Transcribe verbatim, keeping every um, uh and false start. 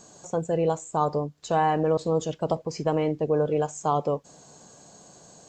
abbastanza rilassato, cioè me lo sono cercato appositamente quello rilassato.